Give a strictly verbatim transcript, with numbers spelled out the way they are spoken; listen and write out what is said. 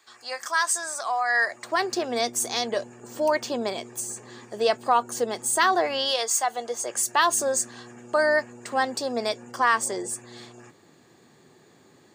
Your classes are twenty minutes and forty minutes. The approximate salary is seventy-six pesos per twenty minute classes.